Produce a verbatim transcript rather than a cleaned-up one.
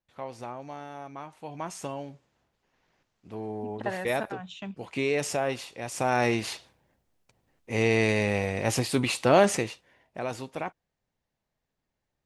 causar uma má formação do, do feto, Interessante. porque essas, essas, é, essas substâncias, elas ultrapassam